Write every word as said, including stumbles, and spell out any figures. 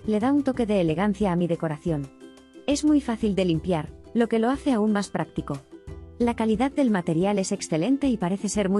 le da un toque de elegancia a mi decoración. Es muy fácil de limpiar, lo que lo hace aún más práctico. La calidad del material es excelente y parece ser muy